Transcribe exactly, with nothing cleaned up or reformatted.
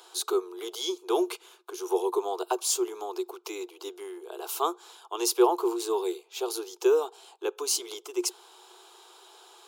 Scum Ludi, donc, que je vous recommande absolument d'écouter du début à la fin, en espérant que vous aurez, chers auditeurs, la possibilité d'expérimenter